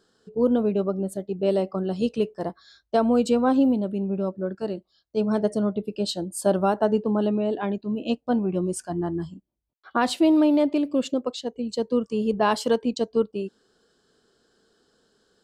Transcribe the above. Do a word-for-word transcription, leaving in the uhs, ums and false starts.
पूर्ण व्हिडिओ बघण्यासाठी bell आयकॉनलाही click करा। त्यामुळे जेव्हाही मी नवीन व्हिडिओ अपलोड करेल तेव्हा त्याचं नोटिफिकेशन सर्वात आधी तुम्हाला मिळेल आणि तुम्ही एक पण व्हिडिओ मिस करणार नाही। आश्विन महिन्यातील कृष्ण पक्षातील चतुर्थी ही दाशरथी चतुर्थी